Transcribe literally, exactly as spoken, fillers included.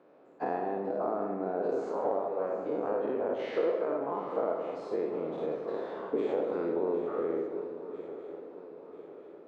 And on the follow-up game, I do have Sherpa Moffat speaking to, which hopefully will improve